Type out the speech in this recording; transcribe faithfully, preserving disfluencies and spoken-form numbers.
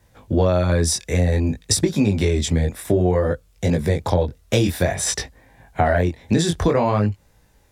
was a speaking engagement for an event called A-Fest. All right. And this was put on